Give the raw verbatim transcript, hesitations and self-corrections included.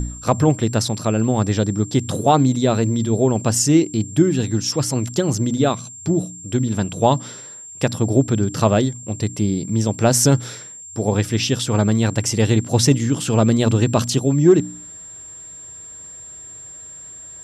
Rappelons que l'État central allemand a déjà débloqué trois milliards et demi d'euros l'an passé et deux virgule soixante-quinze milliards pour deux mille vingt-trois. Quatre groupes de travail ont été mis en place pour réfléchir sur la manière d'accélérer les procédures, sur la manière de répartir au mieux les